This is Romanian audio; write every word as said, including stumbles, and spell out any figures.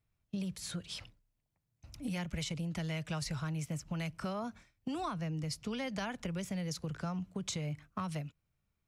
lipsuri. Iar președintele Klaus Iohannis ne spune că nu avem destule, dar trebuie să ne descurcăm cu ce avem.